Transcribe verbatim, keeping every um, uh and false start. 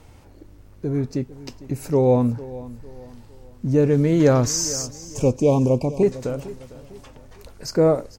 Det utgick ifrån Jeremias trettioandra kapitel. Jag ska